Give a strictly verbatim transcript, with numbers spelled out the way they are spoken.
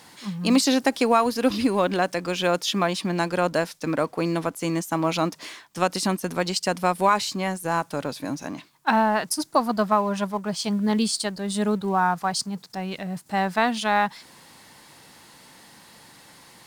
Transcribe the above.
Mhm. I myślę, że takie wow zrobiło, dlatego że otrzymaliśmy nagrodę w tym roku Innowacyjny Samorząd dwa tysiące dwudziesty drugi właśnie za to rozwiązanie. A co spowodowało, że w ogóle sięgnęliście do źródła właśnie tutaj w P E W E, że